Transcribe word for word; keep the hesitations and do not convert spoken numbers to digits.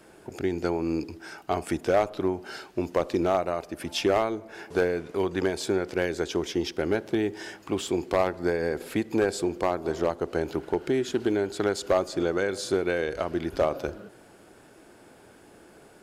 Cuprinde un anfiteatru, un patinar artificial de o dimensiune treizeci ori cincisprezece metri, plus un parc de fitness, un parc de joacă pentru copii și, bineînțeles, spațiile verzi reabilitate.